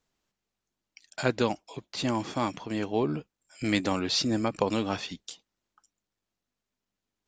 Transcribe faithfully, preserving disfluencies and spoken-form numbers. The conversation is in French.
Adam obtient enfin un premier rôle, mais dans le cinéma pornographique.